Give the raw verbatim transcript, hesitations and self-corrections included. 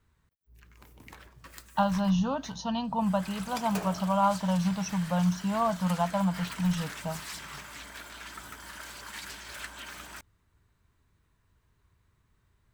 Els ajuts són incompatibles amb qualsevol altre ajut o subvenció atorgat al mateix projecte.